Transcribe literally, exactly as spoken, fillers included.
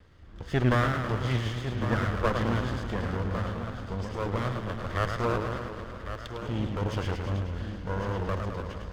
Firma podzielić jak dokładnie wszystkiego tą słowa, hasło i porusza się w tym bardzo dobrze.